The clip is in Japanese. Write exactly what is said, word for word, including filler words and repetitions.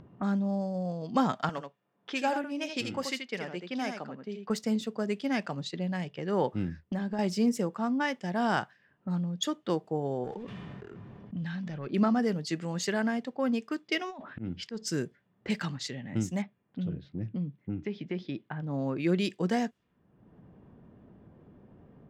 あの、まあ、あの、気軽にね、引っうん。越しっていうのはできないかも、引っ越し転職はできないかもしれないけど、うん。長い人生を考えたら、あの、ちょっとこう、なんだろう、今までの自分を知らないところに行くっていうのもうん。一つ手かもしれないうん。ですね。うん、そうですね。うん。うん。ぜひぜひ、あの、より穏や